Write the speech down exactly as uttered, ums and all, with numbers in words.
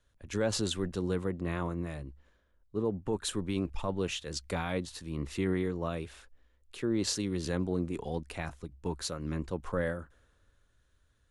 Addresses were delivered now and then. Little books were being published as guides to the inferior life, curiously resembling the old Catholic books on mental prayer.